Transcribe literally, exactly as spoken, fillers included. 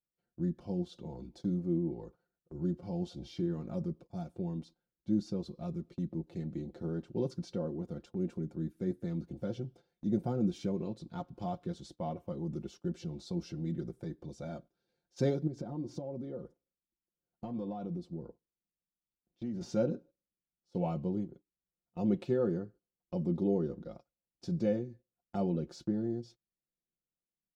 repost on Tuvu or repost and share on other platforms. Do so so other people can be encouraged. Well, let's get started with our twenty twenty-three Faith Family Confession. You can find it in the show notes on Apple Podcasts or Spotify or the description on social media or the Faith Plus app. Say it with me. Say, I'm the salt of the earth. I'm the light of this world. Jesus said it, so I believe it. I'm a carrier of the glory of God. Today, I will experience